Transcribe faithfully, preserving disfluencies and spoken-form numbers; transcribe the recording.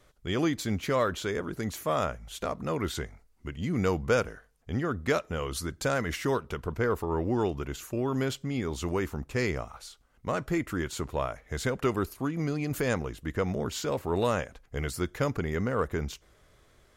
The elites in charge say everything's fine, stop noticing, but you know better. And your gut knows that time is short to prepare for a world that is four missed meals away from chaos. My Patriot Supply has helped over three million families become more self-reliant and is the company Americans